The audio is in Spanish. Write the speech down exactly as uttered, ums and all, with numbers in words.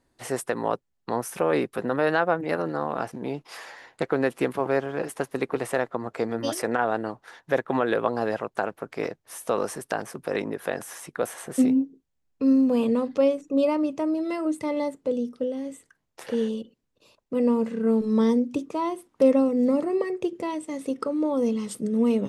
es este mo- monstruo y pues no me daba miedo, ¿no? A mí ya con el tiempo ver estas películas era como que me Sí. emocionaba, ¿no? Ver cómo le van a derrotar porque pues, todos están súper indefensos y cosas así. Mm, mm, Bueno, pues mira, a mí también me gustan las películas, eh, bueno, románticas, pero no románticas así como de las nuevas.